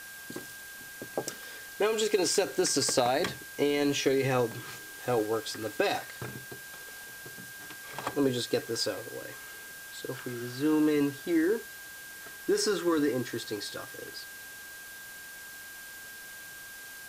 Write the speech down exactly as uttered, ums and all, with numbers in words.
Now I'm just going to set this aside and show you how, how it works in the back. Let me just get this out of the way. So if we zoom in here, this is where the interesting stuff is.